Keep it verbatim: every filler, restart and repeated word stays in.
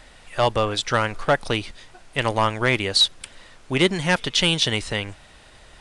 elbow is drawn correctly in a long radius. We didn't have to change anything